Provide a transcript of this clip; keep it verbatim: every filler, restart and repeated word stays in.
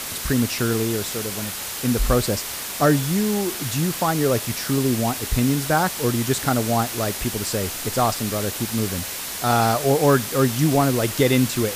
prematurely or sort of when it's in the process. Are you, do you find you're like, you truly want opinions back, or do you just kind of want like people to say, it's awesome, brother, keep moving? Uh, or, or, or you want to like get into it